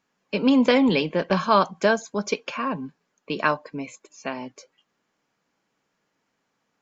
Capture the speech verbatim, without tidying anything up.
"It means only that the heart does what it can," the alchemist said.